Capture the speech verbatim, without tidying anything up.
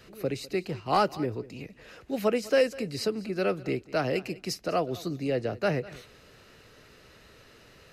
फरिश्ते के हाथ में होती है। वो फरिश्ता इसके जिस्म की तरफ देखता है कि किस तरह गुस्ल दिया जाता है।